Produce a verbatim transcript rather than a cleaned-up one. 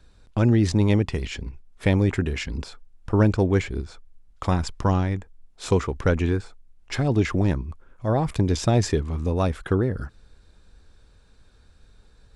unreasoning imitation, family traditions, parental wishes, class pride, social prejudice, childish whim are often decisive of the life career.